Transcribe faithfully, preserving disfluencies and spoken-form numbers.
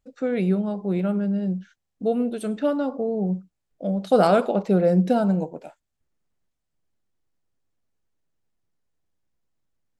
애플 이용하고 이러면은 몸도 좀 편하고 어, 더 나을 것 같아요. 렌트하는 것보다.